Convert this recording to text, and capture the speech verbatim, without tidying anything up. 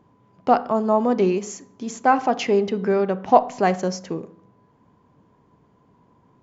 But on normal days, the staff are trained to grill the pork slices too.